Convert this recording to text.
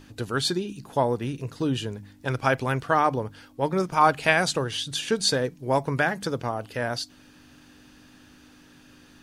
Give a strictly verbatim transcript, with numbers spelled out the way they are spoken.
Diversity, equality, inclusion, and the pipeline problem. Welcome to the podcast, or I should say, welcome back to the podcast.